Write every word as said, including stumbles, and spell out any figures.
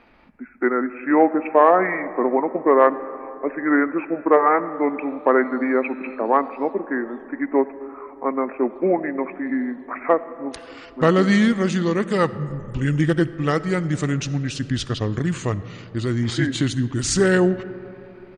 visita edició que es fa, i, però bueno, compraran, els ingredients es compraran doncs, un parell de dies o tres abans, no? Perquè estigui tot en el seu punt i no estigui passat. No? Val a dir, regidora, que podríem dir que aquest plat hi ha diferents municipis que se'l rifen. És a dir, Sitges sí. diu que és seu,